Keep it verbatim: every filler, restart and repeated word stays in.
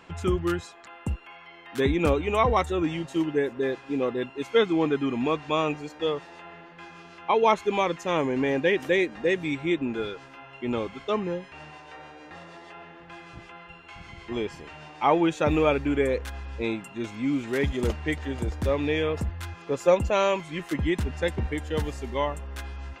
YouTubers that, you know, you know, I watch other YouTubers that, that, you know, that, especially the ones that do the mukbangs and stuff. I watch them all the time, and man, they, they, they be hitting the, you know, the thumbnail. Listen, I wish I knew how to do that and just use regular pictures as thumbnails, because sometimes you forget to take a picture of a cigar